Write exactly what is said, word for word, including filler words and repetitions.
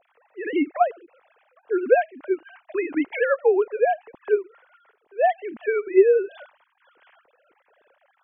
It ain't right. There's a vacuum tube. Please be careful with the vacuum tube. The vacuum tube is...